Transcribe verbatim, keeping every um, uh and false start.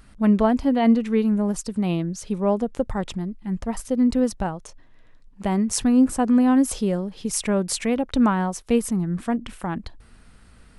When Blunt had ended reading the list of names, he rolled up the parchment and thrust it into his belt. Then, swinging suddenly on his heel, he strode straight up to Miles, facing him front to front.